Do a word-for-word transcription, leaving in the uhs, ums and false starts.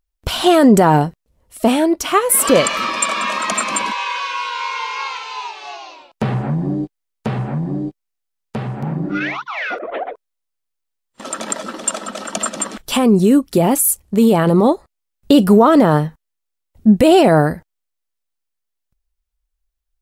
Panda. Fantastic! Can you guess the animal? Iguana. Bear.